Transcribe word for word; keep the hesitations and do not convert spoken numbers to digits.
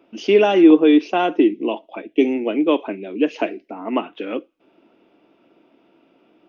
師奶要去沙田樂葵徑搵個朋友一齊打麻雀。